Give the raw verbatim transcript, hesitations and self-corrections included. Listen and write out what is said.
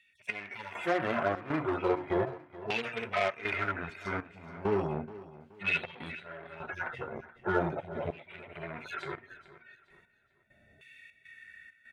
And concerning our neighbors over here, we have about eight hundred thirty million in